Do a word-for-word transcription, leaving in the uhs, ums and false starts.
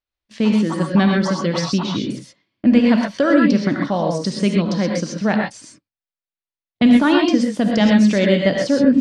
faces of members of their species, and they have thirty different calls to signal types of threats. And scientists have demonstrated that certain